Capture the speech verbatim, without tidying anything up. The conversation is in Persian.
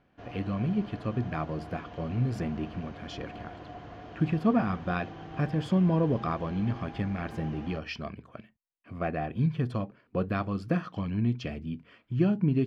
ادامه کتاب دوازده قانون زندگی منتشر کرد. تو کتاب اول پترسون ما رو با قوانین حاکم بر زندگی آشنا میکنه و در این کتاب با دوازده قانون جدید یاد میده